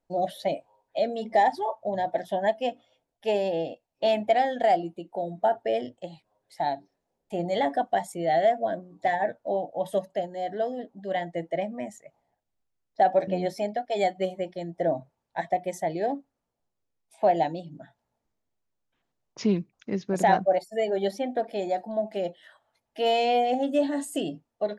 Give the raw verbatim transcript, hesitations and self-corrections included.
No sé, en mi caso, una persona que, que entra al reality con un papel, es, o sea, tiene la capacidad de aguantar o, o sostenerlo du- durante tres meses. O sea, porque yo siento que ella desde que entró hasta que salió fue la misma. Sí, es O sea, verdad. por eso digo, yo siento que ella como que, que ella es así,